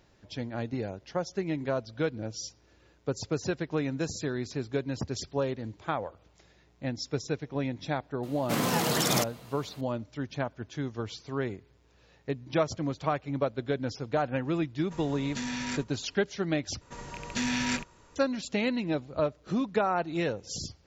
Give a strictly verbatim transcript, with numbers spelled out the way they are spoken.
idea, trusting in God's goodness, but specifically in this series, His goodness displayed in power. And specifically in chapter one, uh, verse one through chapter two, verse three. It, Justin was talking about the goodness of God, and I really do believe that the Scripture makes understanding of, of who God is